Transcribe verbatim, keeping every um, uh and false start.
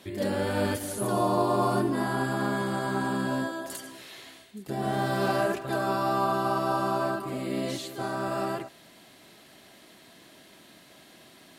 The sonnet, der Tag ist fertig.